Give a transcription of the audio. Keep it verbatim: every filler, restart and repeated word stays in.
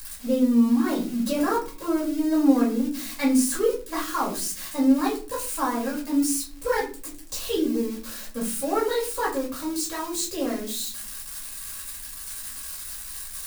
They might get up early in the morning and sweep the house and light the fire and spread the table before my father comes downstairs.